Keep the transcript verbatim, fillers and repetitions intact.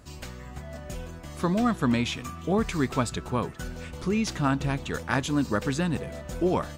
For more information or to request a quote, please contact your Agilent representative or